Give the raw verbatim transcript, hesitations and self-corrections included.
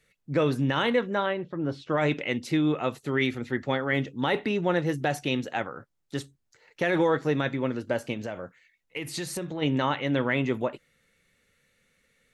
goes nine of nine from the stripe and two of three from three-point range. Might be one of his best games ever. Just categorically might be one of his best games ever. It's just simply not in the range of what